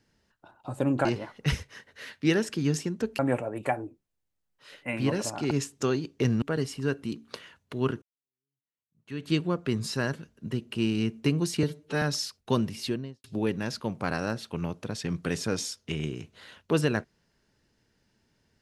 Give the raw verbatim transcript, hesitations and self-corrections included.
Hacer un Eh, cambio. vieras que yo siento que, Cambio radical en vieras otra. que estoy en un parecido a ti, porque yo llego a pensar de que tengo ciertas condiciones buenas comparadas con otras empresas, eh, pues de la